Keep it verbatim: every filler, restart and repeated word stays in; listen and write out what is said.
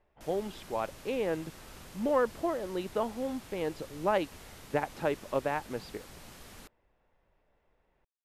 home squad, and more importantly, the home fans like that type of atmosphere.